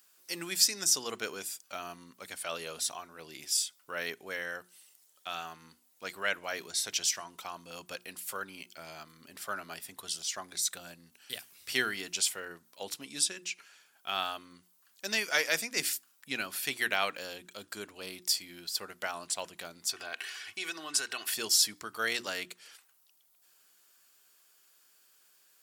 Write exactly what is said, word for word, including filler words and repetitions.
And we've seen this a little bit with um, like Aphelios on release, right? Where um, like red white was such a strong combo, but Inferni um, Infernum I think was the strongest gun. Yeah. Period, just for ultimate usage. Um, and they, I, I think they've you know figured out a, a good way to sort of balance all the guns so that even the ones that don't feel super great, like